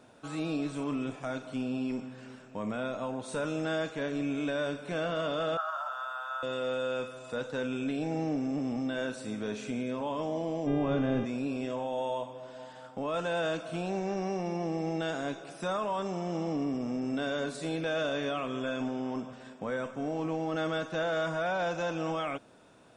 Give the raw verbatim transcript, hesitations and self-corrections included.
العزيز الحكيم وما أرسلناك إلا كافة للناس بشيرا ونذيرا ولكن أكثر الناس لا يعلمون ويقولون متى هذا الوعد